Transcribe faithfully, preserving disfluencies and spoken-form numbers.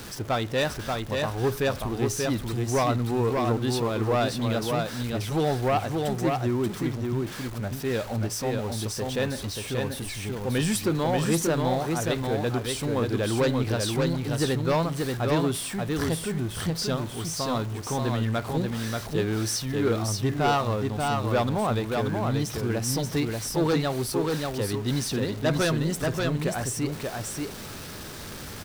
C'est paritaire, c'est paritaire. On va refaire tout le récit et tout voir à nouveau aujourd'hui sur la loi immigration. Je vous renvoie à toutes les vidéos et tous les vidéos et tous les qu'on a fait en décembre sur cette chaîne et sur ce sujet. Mais justement, récemment, avec l'adoption de la loi immigration, Elisabeth Borne avait reçu très peu de soutien au sein du camp d'Emmanuel Macron. Il y avait aussi eu un départ dans son gouvernement avec le ministre de la Santé, Aurélien Rousseau, qui avait démissionné. La première ministre a assez